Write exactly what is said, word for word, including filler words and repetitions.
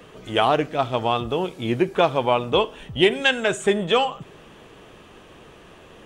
யாருக்காக வாழ்ந்தோம், எதுக்காக வாழ்ந்தோம், என்னென்ன செஞ்சோம்,